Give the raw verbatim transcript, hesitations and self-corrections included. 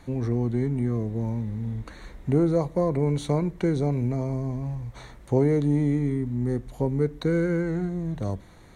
Jodin Yovang, deux arpardon santes anna, poyeli me prometted.